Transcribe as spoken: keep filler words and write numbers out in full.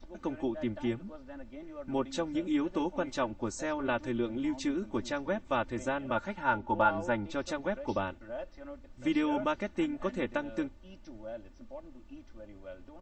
Công cụ tìm kiếm. Một trong những yếu tố quan trọng của ét e o là thời lượng lưu trữ của trang web và thời gian mà khách hàng của bạn dành cho trang web của bạn. Video marketing có thể tăng tương